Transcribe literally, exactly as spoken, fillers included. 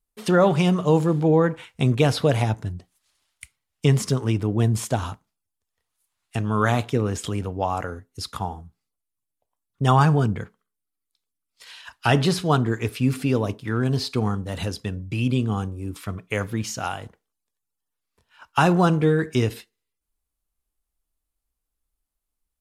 throw him overboard. And guess what happened? Instantly, the wind stopped. And miraculously, the water is calm. Now, I wonder, I just wonder if you feel like you're in a storm that has been beating on you from every side. I wonder if